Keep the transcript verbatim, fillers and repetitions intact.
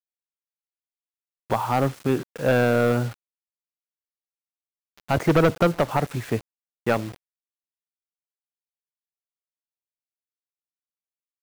بحرف آه هات لي بلد تالتة بحرف الف. يلا